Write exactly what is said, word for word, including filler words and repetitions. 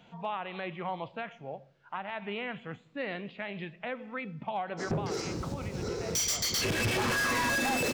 body made you homosexual, I'd have the answer. Sin changes every part of your body, including the genetic code.